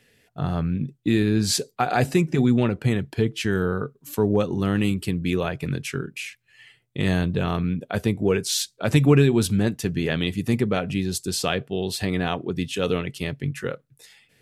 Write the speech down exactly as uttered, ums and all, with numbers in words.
um, is I, I think that we want to paint a picture for what learning can be like in the church. And um, I think what it's, I think what it was meant to be. I mean, if you think about Jesus' disciples hanging out with each other on a camping trip,